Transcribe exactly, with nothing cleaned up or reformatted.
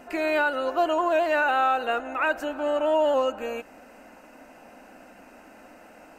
يا الغروي يا لمعة بروقي